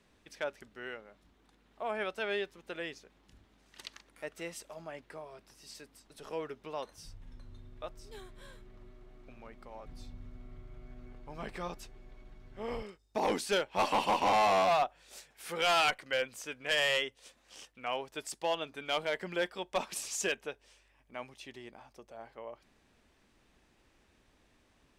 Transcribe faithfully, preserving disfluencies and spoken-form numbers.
Iets gaat gebeuren. Oh, hé, hey, wat hebben we hier te lezen? Het is, oh my god, het is het, het rode blad. Wat? Oh my god. Oh my god. Oh, pauze! Hahaha! Wraak, mensen, nee. Nou wordt het spannend en nou ga ik hem lekker op pauze zetten. En nou moeten jullie een aantal dagen wachten.